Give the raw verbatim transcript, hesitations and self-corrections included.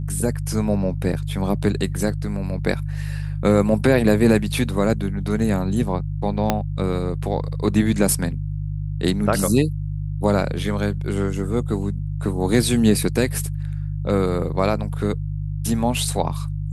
Exactement mon père. Tu me rappelles exactement mon père. Euh, mon père, il avait l'habitude, voilà, de nous donner un livre pendant, euh, pour, au début de la semaine. Et il nous D'accord. disait, voilà, j'aimerais, je, je veux que vous, que vous résumiez ce texte, euh, voilà, donc euh, dimanche soir.